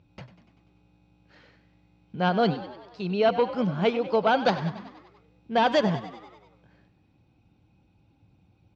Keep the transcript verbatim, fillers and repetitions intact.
なのに君は僕の愛を拒んだ。なぜだ？